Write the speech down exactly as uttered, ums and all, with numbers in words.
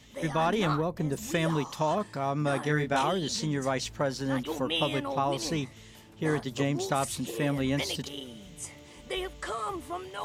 Everybody, and welcome to Family Talk. I'm uh, Gary Bauer, the Senior Vice President for Public Policy here at the James Dobson Family Institute. They have come from no